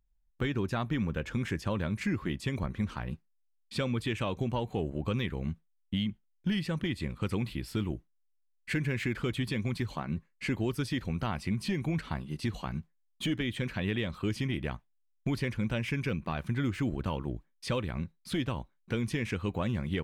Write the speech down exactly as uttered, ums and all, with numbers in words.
北斗加 B I M 的城市桥梁智慧监管平台。项目介绍共包括五个内容：一、立项背景和总体思路。深圳市特区建工集团是国资系统大型建工产业集团，具备全产业链核心力量，目前承担深圳 百分之六十五 道路、桥梁、隧道等建设和管养业